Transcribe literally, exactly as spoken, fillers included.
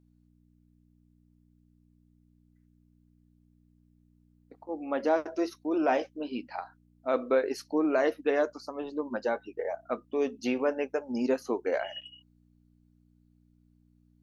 देखो, मजा तो स्कूल लाइफ में ही था। अब स्कूल लाइफ गया तो समझ लो मजा भी गया। अब तो जीवन एकदम नीरस हो गया है।